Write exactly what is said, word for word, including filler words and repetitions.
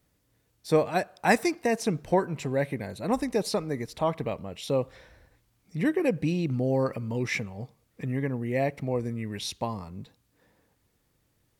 So I, I think that's important to recognize. I don't think that's something that gets talked about much. So you're going to be more emotional and you're going to react more than you respond.